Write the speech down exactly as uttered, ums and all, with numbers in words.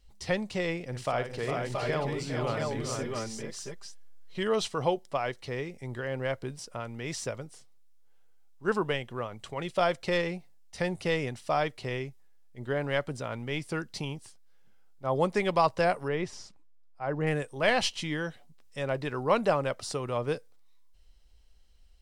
ten K and five K in Kalamazoo on May sixth. Heroes for Hope five K in Grand Rapids on May seventh. Riverbank Run twenty-five K, ten K, and five K in Grand Rapids on May thirteenth. Now, one thing about that race, I ran it last year, and I did a rundown episode of it.